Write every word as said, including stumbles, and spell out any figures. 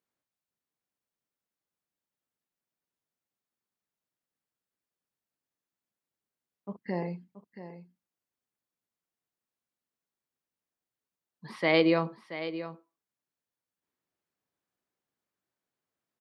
Okay, okay. Serio? Serio?